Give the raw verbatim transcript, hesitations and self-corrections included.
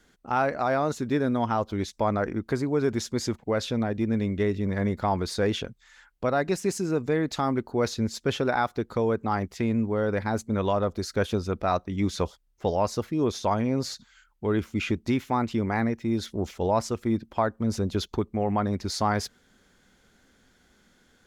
I, I honestly didn't know how to respond because it was a dismissive question. I didn't engage in any conversation. But I guess this is a very timely question, especially after COVID nineteen, where there has been a lot of discussions about the use of philosophy or science, or if we should defund humanities or philosophy departments and just put more money into science.